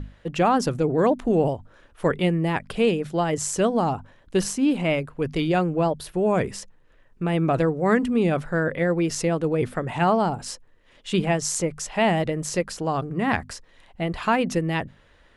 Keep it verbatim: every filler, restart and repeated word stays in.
the jaws of the whirlpool, for in that cave lies Scylla, the sea hag with the young whelp's voice. My mother warned me of her ere we sailed away from Hellas. She has six head and six long necks, and hides in that